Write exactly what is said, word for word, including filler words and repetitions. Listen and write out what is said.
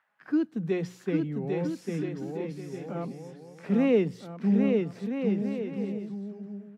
cât de serios, cât de serios, serios, serios crezi, crezi, crezi, crezi, crezi